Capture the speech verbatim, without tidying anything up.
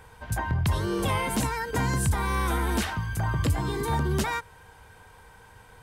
Fingers down my spine. Girl, you look like